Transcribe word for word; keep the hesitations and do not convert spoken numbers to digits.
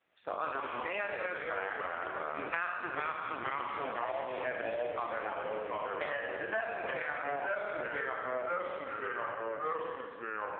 So understand this, you have to have to have to all the evidence on it. And this is